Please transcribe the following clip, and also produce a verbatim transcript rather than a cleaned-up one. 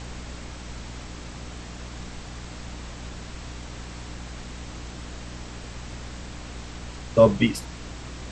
The Beast